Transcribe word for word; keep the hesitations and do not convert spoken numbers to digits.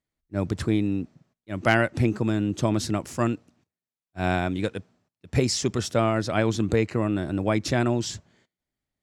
you know, between you know Barrett, Pinkelman, Thomason up front. Um, you got the, the pace superstars, Isles and Baker on the, on the wide channels.